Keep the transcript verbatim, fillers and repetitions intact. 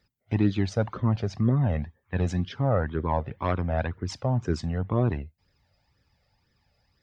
It is your subconscious mind that is in charge of all the automatic responses in your body.